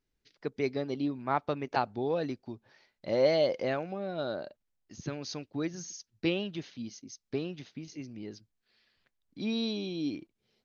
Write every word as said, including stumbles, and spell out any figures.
fica pegando ali o mapa metabólico. É, é uma. São, são coisas bem difíceis, bem difíceis mesmo. E